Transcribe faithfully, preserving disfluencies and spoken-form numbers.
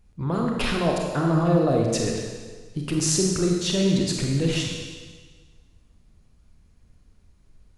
Man cannot annihilate it, he can simply change its condition.